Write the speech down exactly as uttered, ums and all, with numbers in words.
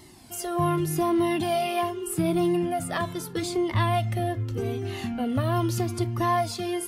It's a warm summer day, I'm sitting in this office wishing I could play. My mom starts to cry, she's